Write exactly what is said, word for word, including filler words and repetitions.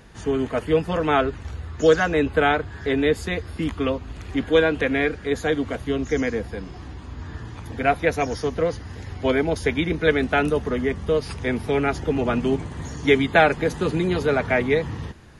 su educación formal, puedan entrar en ese ciclo y puedan tener esa educación que merecen. Gracias a vosotros podemos seguir implementando proyectos en zonas como Bandung y evitar que estos niños de la calle